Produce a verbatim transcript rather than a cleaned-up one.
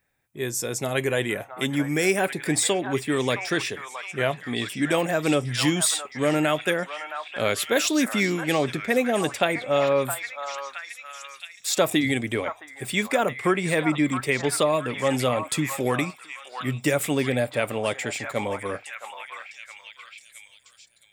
is, is not a good idea. And you may have to consult with your electrician. Yeah. I mean, if you don't have enough juice running out there, uh, especially if you, you know, depending on the type of stuff that you're going to be doing. If you've got a pretty heavy-duty table saw that runs on two forty, you're definitely going to have to have an electrician come over